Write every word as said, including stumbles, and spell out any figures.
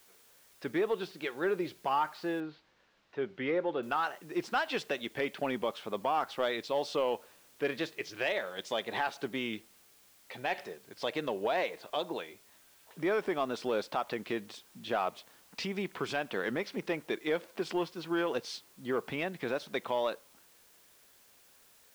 To be able just to get rid of these boxes, to be able to not, it's not just that you pay twenty bucks for the box, right? It's also that it just, it's there. It's like it has to be connected. It's like in the way. It's ugly. The other thing on this list, top ten kids jobs, T V presenter. It makes me think that if this list is real, it's European, because that's what they call it.